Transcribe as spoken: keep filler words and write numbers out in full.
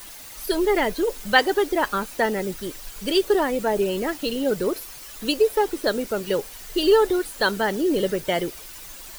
శుంగరాజు Bhagabhadra ఆస్థానానికి Greek రాయబారి అయిన Heliodorus విదిశాకు సమీపంలో హీలియోడోర్స్ స్తంభాన్ని నిలబెట్టారు.